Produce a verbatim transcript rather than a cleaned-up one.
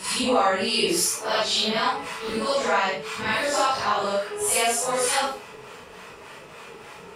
You already use, like Gmail, Google Drive, Microsoft Outlook, Salesforce Help,